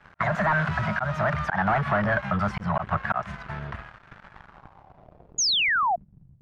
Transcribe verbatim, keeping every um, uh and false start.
Hallo zusammen und willkommen zurück zu einer neuen Folge unseres Visora Podcasts.